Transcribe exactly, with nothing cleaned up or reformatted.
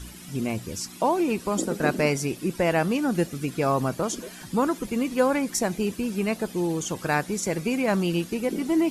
Γυναίκες. Όλοι λοιπόν στο τραπέζι υπεραμείνονται του δικαιώματος, μόνο που την ίδια ώρα η Ξανθήπη, η γυναίκα του Σωκράτη, σερβίρει αμίλητη γιατί δεν έχει